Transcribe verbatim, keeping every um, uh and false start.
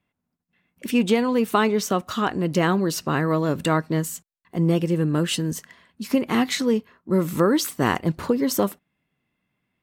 If you generally find yourself caught in a downward spiral of darkness and negative emotions, you can actually reverse that and pull yourself